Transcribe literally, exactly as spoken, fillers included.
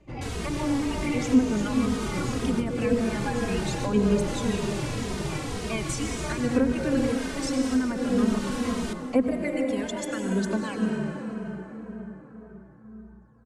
Δεν μπορούμε να κρίσουμε τον νόμο και διαπράγματα βαρύς όλοι εμείς στη ζωή. Έτσι, αν επρόκειτο να κριθούμε σύμφωνα με τον νόμο, έπρεπε δικαίως να στάνουμε στον άλλον.